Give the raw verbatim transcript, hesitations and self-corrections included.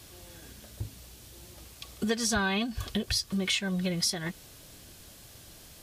the design. Oops, make sure I'm getting centered.